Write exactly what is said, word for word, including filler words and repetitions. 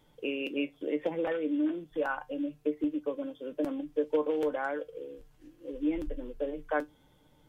Eh, es, esa es la denuncia en específico que nosotros tenemos que corroborar, eh, bien, tenemos que descartar